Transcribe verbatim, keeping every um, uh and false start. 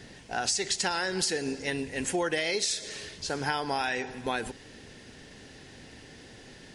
uh, six times in, in, in four days. Somehow my my